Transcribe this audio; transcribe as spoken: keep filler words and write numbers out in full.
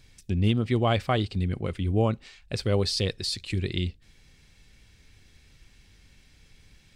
the name of your Wi-Fi. You can name it whatever you want, as well as set the security